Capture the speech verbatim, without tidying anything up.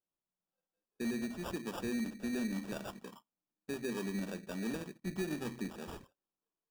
El edificio posee un estilo neoclásico. Es de volumen rectangular y tiene dos pisos.